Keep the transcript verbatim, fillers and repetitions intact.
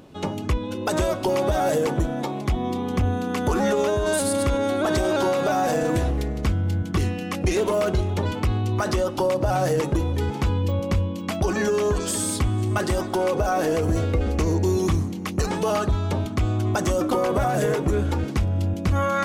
Magic